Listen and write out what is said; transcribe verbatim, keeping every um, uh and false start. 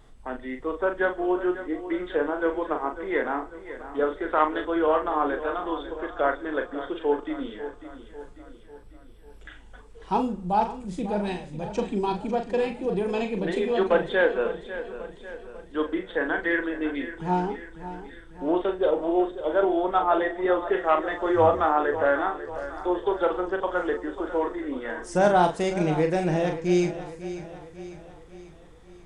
हाँ जी, तो सर जब वो जो एक बीच है ना, जब वो नहाती है ना या उसके सामने कोई और नहा लेता है ना तो उसको फिर काटने लगती है, उसको छोड़ती नहीं है। हम बात किसी कर रहे हैं, बच्चों की माँ की बात कर रहे हैं कि वो डेढ़ महीने के बच्चे की बात? जो बच्चा है सर, जो बीच है ना डेढ़ महीने की, हाँ वो सर वो अगर वो नहा लेती है, उसके सामने कोई और नहा लेता है ना तो उसको गर्दन से पकड़ लेती है, उसको छोड़ती नहीं है। सर आपसे एक निवेदन है कि